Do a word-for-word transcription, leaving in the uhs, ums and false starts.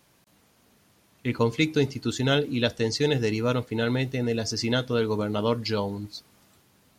El conflicto institucional y las tensiones derivaron finalmente en el asesinato del gobernador Jones.